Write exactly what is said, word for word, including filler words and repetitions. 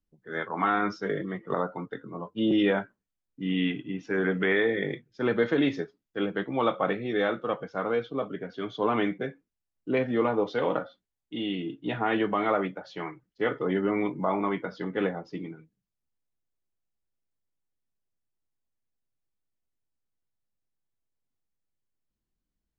de romance mezclada con tecnología y, y se les ve, se les ve felices, se les ve como la pareja ideal, pero a pesar de eso la aplicación solamente les dio las doce horas y, y ajá, ellos van a la habitación, ¿cierto? Ellos van, van a una habitación que les asignan.